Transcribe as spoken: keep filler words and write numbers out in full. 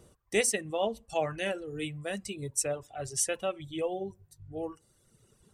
This involved Parnell reinventing itself as a set of Ye Olde World.